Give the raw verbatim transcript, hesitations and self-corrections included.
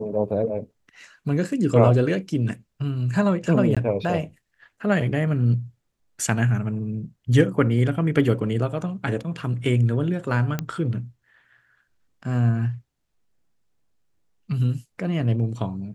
เราใช้อะไรมันก็ขึ้นอยู่กับก็เราจะเลือกกินอ่ะอืมถ้าเราอืมถ้าเราอยากได้ใช่ใช่ถ้าเราอยากได้มันสารอาหารมันเยอะกว่านี้แล้วก็มีประโยชน์กว่านี้เราก็ต้องอาจจะต้องทำเองหรือว่าเลือกร้านมากขึ้นอ่ะอ่าอือฮึก็เนี่ยในมุมของ